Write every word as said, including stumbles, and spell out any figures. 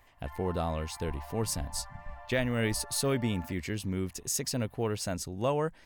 at four dollars and thirty-four cents. January's soybean futures moved six and a quarter cents lower